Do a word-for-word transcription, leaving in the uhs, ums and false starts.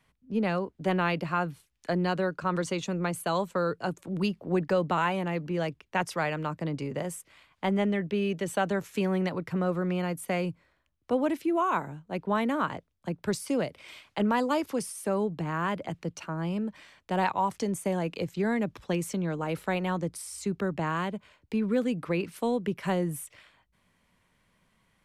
you know, then I'd have another conversation with myself, or a week would go by and I'd be like, that's right, I'm not going to do this. And then there'd be this other feeling that would come over me and I'd say, but what if you are? Like, why not? Like, pursue it. And my life was so bad at the time that I often say, like, if you're in a place in your life right now that's super bad, be really grateful, because